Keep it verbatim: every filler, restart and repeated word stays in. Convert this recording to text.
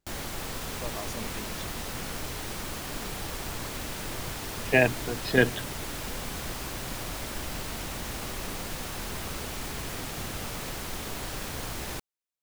Certo, certo.